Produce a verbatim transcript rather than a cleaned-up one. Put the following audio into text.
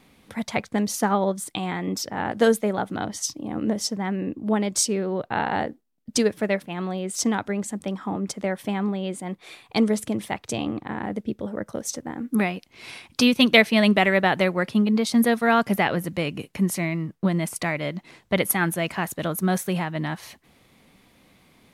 protect themselves and uh, those they love most. You know, most of them wanted to uh, do it for their families, to not bring something home to their families and and risk infecting uh, the people who are close to them. Right. Do you think they're feeling better about their working conditions overall? Because that was a big concern when this started. But it sounds like hospitals mostly have enough